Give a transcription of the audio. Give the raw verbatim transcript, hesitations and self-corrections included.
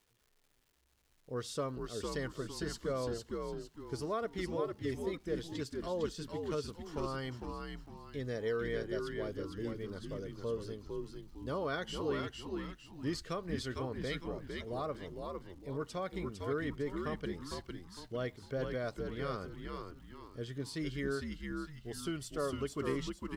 or some or, or some, San Francisco, because a lot of people, they think that it's just, oh, it's just because of crime in that area, that's why they're leaving, that's why they're closing. No, actually, these companies are going bankrupt, a lot of them, and we're talking very big companies, like Bed Bath and Beyond. As you can see here, we'll soon start liquidation